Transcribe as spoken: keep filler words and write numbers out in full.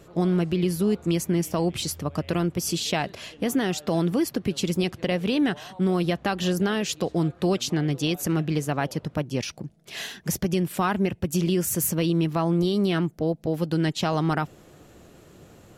Он мобилизует местные сообщества, которые он посещает. Я знаю, что он выступит через некоторое время, но я также знаю, что он точно надеется мобилизовать эту поддержку. Господин Фармер поделился своими волнениями по поводу начала марафона.